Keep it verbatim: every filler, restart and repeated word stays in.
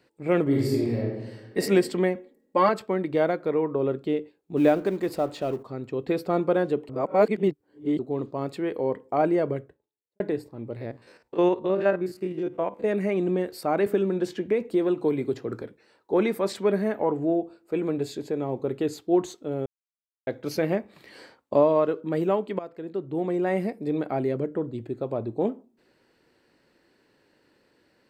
रणवीर सिंह है। इस लिस्ट में पाँच पॉइंट ग्यारह करोड़ डॉलर के मूल्यांकन के साथ शाहरुख खान चौथे स्थान पर हैं, जबकि बापा की भी कोण पांचवें और आलिया भट्ट छठे स्थान पर है। तो दो हज़ार बीस की जो टॉप टेन है इनमें सारे फिल्म इंडस्ट्री के केवल कोहली को छोड़कर, कोहली फर्स्ट पर हैं और वो फिल्म इंडस्ट्री से ना होकर के स्पोर्ट्स सेक्टर से हैं। और महिलाओं की बात करें तो दो महिलाएं हैं जिनमें आलिया भट्ट और दीपिका पादुकोण।